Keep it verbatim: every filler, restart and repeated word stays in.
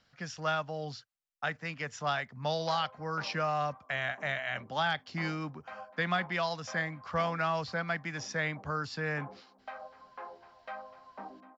levels. I think it's like Moloch worship and, and Black Cube. They might be all the same. Kronos, that might be the same person.